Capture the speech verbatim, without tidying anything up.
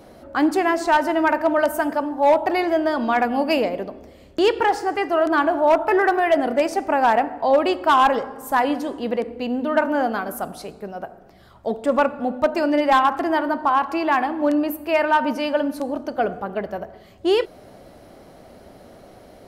അഞ്ജന ഷാജനും അടക്കമുള്ള സംഘം ഹോട്ടലിൽ നിന്ന് മടങ്ങുകയായിരുന്നു. ഈ പ്രശ്നത്തെ തുടർന്നാണ് ഹോട്ടൽ ഉടമയുടെ നിർദ്ദേശപ്രകാരം ഓഡി കാറിൽ സൈജു ഇവരെ പിന്തുടർന്നതെന്നാണ് സംശയിക്കുന്നത്. ഒക്ടോബർ മുപ്പത്തി ഒന്നിന് രാത്രി നടന്ന പാർട്ടിയിലാണ് മുൻ മിസ് കേരള വിജയികളും സുഹൃത്തുക്കളും പങ്കെടുത്തത്. ഈ